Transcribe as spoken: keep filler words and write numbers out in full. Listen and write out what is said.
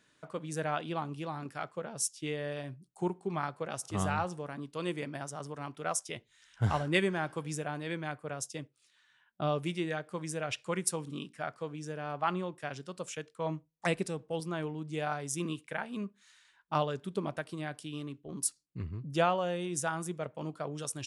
Ako vyzerá ilang ilang, ako rastie kurkuma, ako rastie Aha. zázvor, ani to nevieme a zázvor nám tu rastie. Ale nevieme, ako vyzerá, nevieme, ako rastie. Uh, vidieť, ako vyzerá škoricovník, ako vyzerá vanilka, že toto všetko, aj keď to poznajú ľudia aj z iných krajín, ale tuto má taký nejaký iný punc. Uh-huh. Ďalej Zanzibar ponúka úžasné